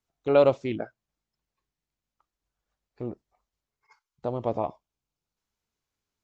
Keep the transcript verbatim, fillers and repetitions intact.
Clorofila. Cl- Estamos empatados.